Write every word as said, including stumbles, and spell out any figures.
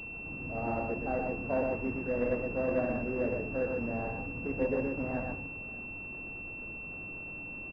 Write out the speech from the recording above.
uh, the type of culture we create, the program we as a person that people just can't